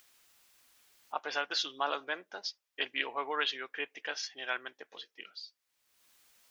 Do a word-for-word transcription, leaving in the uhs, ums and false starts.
A pesar de sus malas ventas, el videojuego recibió críticas generalmente positivas.